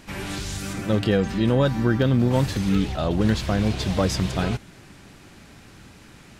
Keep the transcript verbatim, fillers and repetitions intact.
Okay, you know what? We're gonna move on to the uh, winner's final to buy some time.